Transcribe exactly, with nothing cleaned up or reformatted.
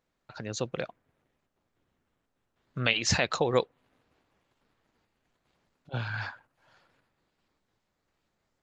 肯定做不了。梅菜扣肉，唉。